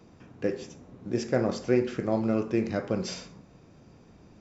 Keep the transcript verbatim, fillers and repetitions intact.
that this kind of strange phenomenal thing happens